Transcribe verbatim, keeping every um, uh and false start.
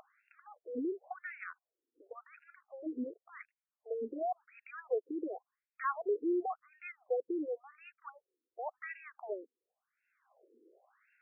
我们扩大呀，我们看我们明白，每天每天我记得，然后如果按照我对我们来说，我按照。